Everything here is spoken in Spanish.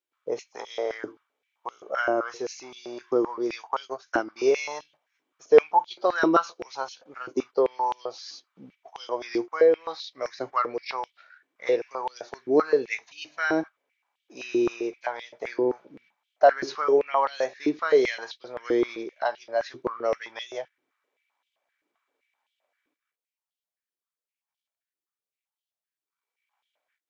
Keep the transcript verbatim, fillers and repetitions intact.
Este, a veces sí juego videojuegos también. Este, un poquito de ambas cosas. Ratitos juego videojuegos. Me gusta jugar mucho el juego de fútbol, el de FIFA. Y también tengo, tal vez juego una hora de FIFA y ya después me voy al gimnasio por una hora y media.